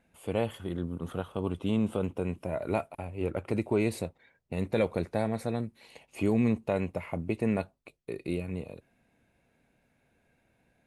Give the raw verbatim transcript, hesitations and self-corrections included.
فراخ الفراخ فيها بروتين، فانت انت لا هي الاكله دي كويسه. يعني انت لو كلتها مثلا في يوم انت انت حبيت انك يعني